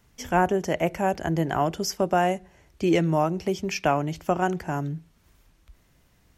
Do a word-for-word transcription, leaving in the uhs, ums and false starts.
radelte Eckhart an den Autos vorbei, die im morgendlichen Stau nicht vorankamen.